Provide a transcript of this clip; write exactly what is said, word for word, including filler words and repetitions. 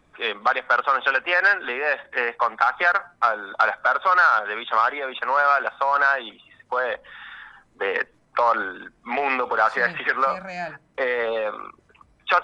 que varias personas ya la tienen. La idea es, es contagiar al, a las personas de Villa María, Villanueva, la zona y si se puede de todo el mundo, por así sí, decirlo. Es real. Eh, yo